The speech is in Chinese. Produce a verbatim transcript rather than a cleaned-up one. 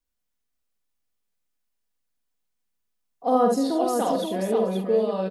呃，其实我小学有一个